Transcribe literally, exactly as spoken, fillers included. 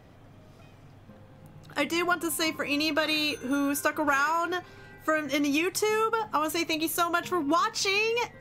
I do want to say for anybody who stuck around from in YouTube, I want to say thank you so much for watching.